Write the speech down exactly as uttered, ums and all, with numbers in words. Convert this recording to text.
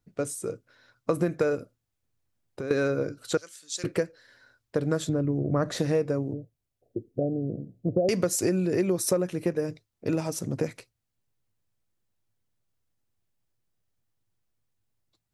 بس قصدي انت ت- شغال في شركة انترناشونال ومعاك شهادة و... يعني انت ايه، بس ايه اللي, إيه اللي وصلك لكده؟ يعني ايه اللي حصل؟ ما تحكي.